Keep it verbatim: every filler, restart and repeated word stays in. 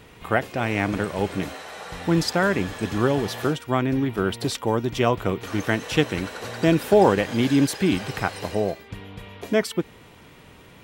Correct diameter opening. When starting, the drill was first run in reverse to score the gel coat to prevent chipping, then forward at medium speed to cut the hole. Next with